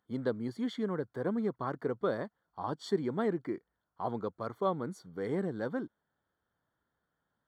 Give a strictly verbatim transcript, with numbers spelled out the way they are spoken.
இந்த மியூசிஷியனோட திறமைய பார்க்கறப்ப ஆச்சரியமா இருக்கு. அவங்க பெர்ஃபார்மன்ஸ் வேற லெவல்.